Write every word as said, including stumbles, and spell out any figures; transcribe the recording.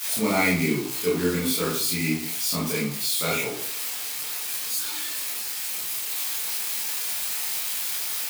when I knew that we were going to start to see something special.